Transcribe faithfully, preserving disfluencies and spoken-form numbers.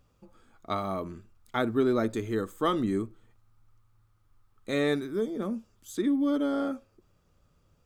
Um, I'd really like to hear from you, and you know, see what uh,